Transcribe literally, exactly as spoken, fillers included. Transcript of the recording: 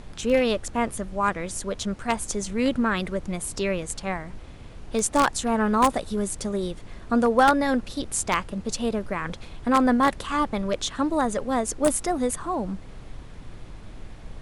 dreary expanse of waters which impressed his rude mind with mysterious terror. His thoughts ran on all that he was to leave, on the well-known peat stack and potato ground, and on the mud cabin which, humble as it was, was still his home.